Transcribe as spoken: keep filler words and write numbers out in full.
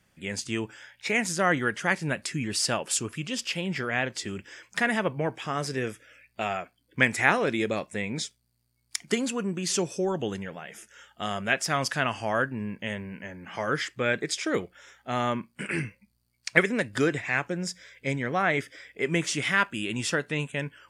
against you, chances are you're attracting that to yourself. So if you just change your attitude, kind of have a more positive uh, mentality about things, things wouldn't be so horrible in your life. Um, that sounds kind of hard and, and, and harsh, but it's true. Um, everything that good happens in your life, it makes you happy, and you start thinking,